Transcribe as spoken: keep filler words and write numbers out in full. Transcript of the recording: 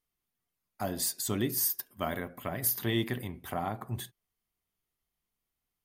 Als Solist war er Preisträger in Prag und